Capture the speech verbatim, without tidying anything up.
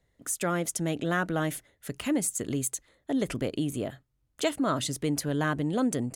strives to make lab life, for chemists at least, a little bit easier. Jeff Marsh has been to a lab in London